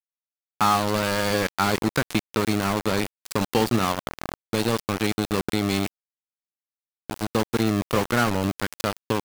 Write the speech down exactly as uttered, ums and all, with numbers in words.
ale aj u takých, ktorí naozaj som poznal, vedel som, že idú s dobrými, s dobrým programom, tak často